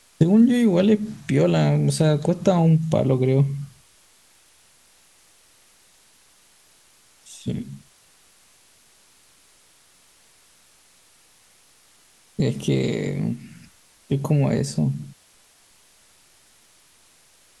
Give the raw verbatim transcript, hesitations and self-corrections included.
Según yo, igual es piola, o sea, cuesta un palo, creo. Sí. Es que es como eso.